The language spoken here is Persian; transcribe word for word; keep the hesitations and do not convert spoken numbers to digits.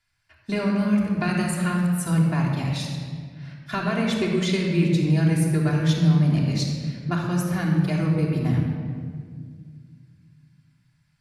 لئونارد بعد از هفت سال برگشت. خبرش به گوش ویرجینیا رسید و براش نامه نوشت و خواست همدیگر رو ببینن.